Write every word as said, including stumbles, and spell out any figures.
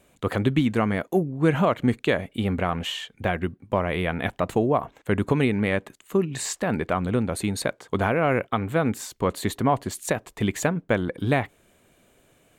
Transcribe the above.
då kan du bidra med oerhört mycket i en bransch där du bara är en etta, tvåa. För du kommer in med ett fullständigt annorlunda synsätt. Och det här har använts på ett systematiskt sätt. Till exempel läkare